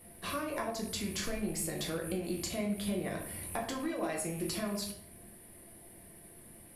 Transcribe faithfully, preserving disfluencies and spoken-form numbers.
High Altitude Training Center in Iten, Kenya, after realizing the town's